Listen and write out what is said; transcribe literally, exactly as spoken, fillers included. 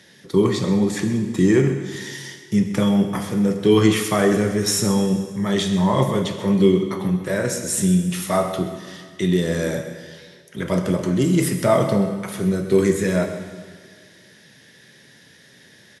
Torres ao longo do filme inteiro. Então a Fernanda Torres faz a versão mais nova de quando acontece, assim, de fato ele é levado pela polícia e tal. Então a Fernanda Torres é